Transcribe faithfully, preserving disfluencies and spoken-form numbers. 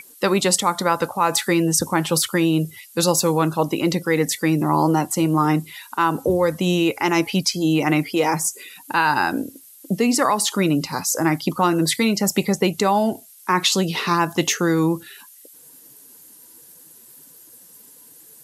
that we just talked about, the quad screen, the sequential screen. There's also one called the integrated screen. They're all in that same line. Um, or the N I P T, N I P S. Um, these are all screening tests. And I keep calling them screening tests because they don't actually have the true